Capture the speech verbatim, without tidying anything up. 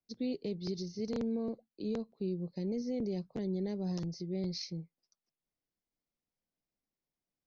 ebyiri zirimo iyo kwibuka n'izindi yakoranye n'abahanzi benshi.